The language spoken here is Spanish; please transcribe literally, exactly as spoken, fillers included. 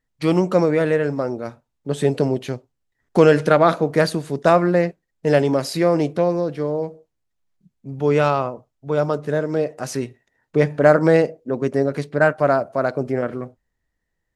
Yo nunca me voy a leer el manga, lo siento mucho. Con el trabajo que hace Ufotable en la animación y todo, yo voy a, voy a mantenerme así. Voy a esperarme lo que tenga que esperar para, para continuarlo.